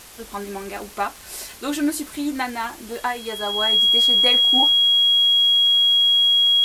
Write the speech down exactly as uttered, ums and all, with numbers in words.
de prendre du manga ou pas. Donc je me suis pris Nana de Ai Yazawa, édité chez Delcourt.